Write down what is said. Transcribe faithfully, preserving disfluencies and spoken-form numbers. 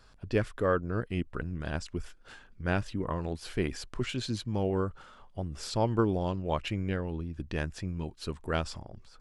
A deaf gardener apron masked with Matthew Arnold's face pushes his mower on the somber lawn, watching narrowly the dancing motes of grass halms.